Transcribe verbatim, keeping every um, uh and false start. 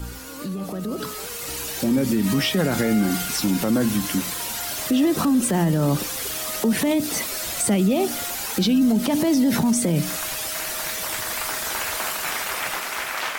Il y a quoi d'autre? On a des bouchées à la reine, qui sont pas mal du tout. Je vais prendre ça alors. Au fait, ça y est, j'ai eu mon CAPES de français.